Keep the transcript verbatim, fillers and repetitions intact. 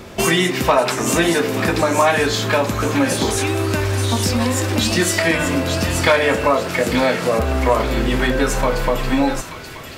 Furiei pe față, zâmbet cât mai mare și capul cât mai sus. Mulțumesc! Știți că, știți care e partea care nu e foarte, foarte, îi vă iubesc foarte, foarte mult.